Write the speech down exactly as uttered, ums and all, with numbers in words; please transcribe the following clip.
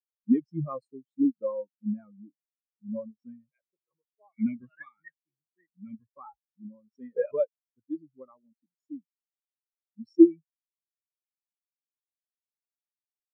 Nipsey Hussle, Snoop Dogg, and now you. You know what I'm saying? Number five. Number five. You know what I'm saying? Yeah. But, but this is what I want you to see. You see,